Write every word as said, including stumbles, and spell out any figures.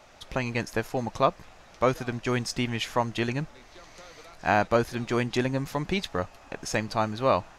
playing against their former club. Both of them joined Stevenage from Gillingham. Uh, both of them joined Gillingham from Peterborough at the same time as well.